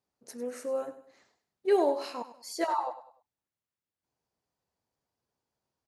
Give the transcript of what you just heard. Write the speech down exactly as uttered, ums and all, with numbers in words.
怎么说，又好笑